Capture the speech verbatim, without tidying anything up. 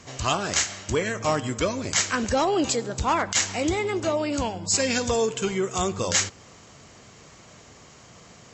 Hi, where are you going? I'm going to the park, and then I'm going home. Say hello to your uncle.